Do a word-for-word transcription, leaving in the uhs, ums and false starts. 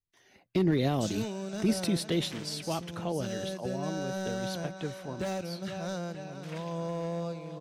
In reality, these two stations swapped call letters along with their respective formats.